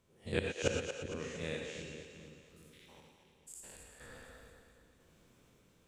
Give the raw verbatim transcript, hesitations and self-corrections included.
Jeszcze po śmierci.